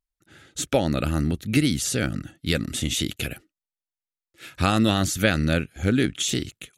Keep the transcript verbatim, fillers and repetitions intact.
spanade han mot Grisön genom sin kikare. Han och hans vänner höll utkik